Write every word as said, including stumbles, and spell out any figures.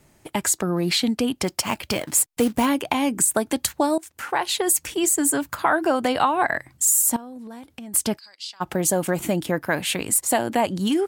Expiration date detectives. They bag eggs like the twelve precious pieces of cargo they are. So let Instacart shoppers overthink your groceries so that you